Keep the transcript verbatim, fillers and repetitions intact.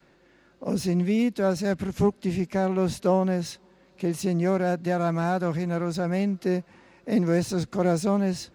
Os invito a hacer fructificar los dones que el Señor ha derramado generosamente en vuestros corazones